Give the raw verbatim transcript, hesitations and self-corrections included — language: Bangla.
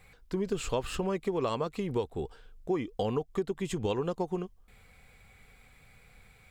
তুমি তো সবসময় কেবল আমাকেই বকো, কই অনঘকে তো কিছু বলো না কখনো?